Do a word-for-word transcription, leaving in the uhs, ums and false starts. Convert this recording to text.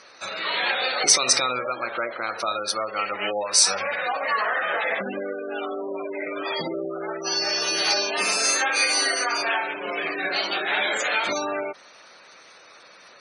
This one's kind of about my great-grandfather as well, going to war, so...